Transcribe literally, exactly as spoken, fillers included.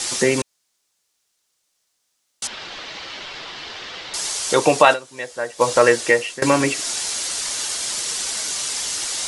Tem... Eu comparando com minha cidade, Fortaleza, que é extremamente...